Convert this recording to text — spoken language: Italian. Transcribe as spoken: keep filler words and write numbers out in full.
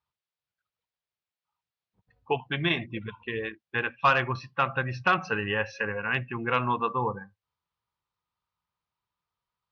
Complimenti perché per fare così tanta distanza devi essere veramente un gran nuotatore.